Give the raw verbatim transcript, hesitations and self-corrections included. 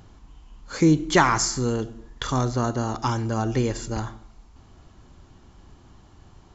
He just tottered and left.